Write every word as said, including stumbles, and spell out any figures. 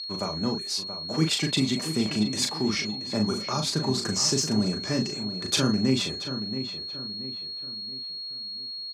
without notice. Quick strategic thinking is crucial, and with obstacles consistently impending, determination